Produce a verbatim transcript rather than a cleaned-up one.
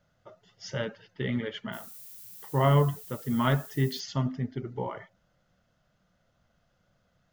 said the Englishman, proud that he might teach something to the boy.